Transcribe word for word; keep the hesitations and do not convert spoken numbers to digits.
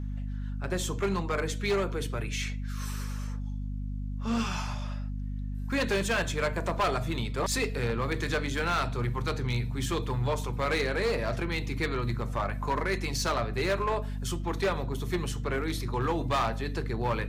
Adesso prendo un bel respiro e poi sparisci. Qui Antonio Cianci, Raccattapalla finito. Se eh, lo avete già visionato, riportatemi qui sotto un vostro parere, altrimenti che ve lo dico a fare? Correte in sala a vederlo e supportiamo questo film supereroistico low budget che vuole